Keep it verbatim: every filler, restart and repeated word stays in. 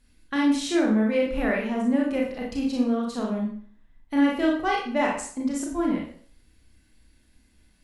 I'm sure Maria Perry has no gift of teaching little children, and I feel quite vexed and disappointed.